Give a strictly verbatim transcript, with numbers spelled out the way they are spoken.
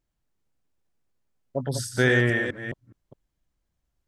No, pues este,